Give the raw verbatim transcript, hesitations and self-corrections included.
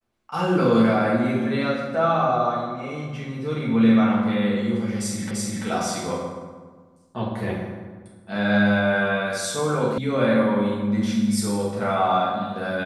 Allora, in realtà i miei genitori volevano che io facessi il classico. Ok. Eh, solo che io ero indeciso tra il